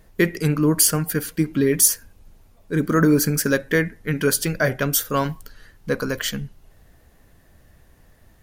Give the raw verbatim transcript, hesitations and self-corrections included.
It includes some fifty plates, reproducing selected interesting items from the collection.